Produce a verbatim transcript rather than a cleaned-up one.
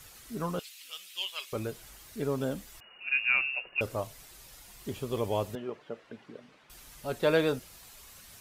इन्होंने दो साल पहले इन्होंने था, इशरत अल-अबाद ने जो एक्सेप्ट किया, चले गए।